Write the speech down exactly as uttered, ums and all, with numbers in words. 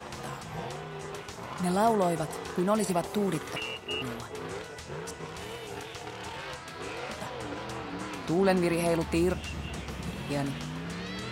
Ne lauloivat, kuin olisivat tuurittamilla. Tuulenviri heilutti irtiani.